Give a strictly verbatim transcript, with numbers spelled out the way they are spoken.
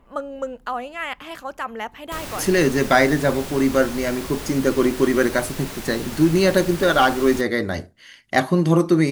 มึงมึงเอาง่ายๆให้เขาจำแรปให้ได้ก่อนছেলে যে বাইরে যাব পরিবার নিয়ে আমি খুব চিন্তা করি পরিবারের কাছে থাকতে চাই দুনিয়াটা কিন্তু আর আগের ওই জায়গায় নাই এখন ধরো তুমি